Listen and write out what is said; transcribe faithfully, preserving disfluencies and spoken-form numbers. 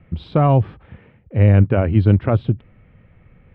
himself, and uh, he's entrusted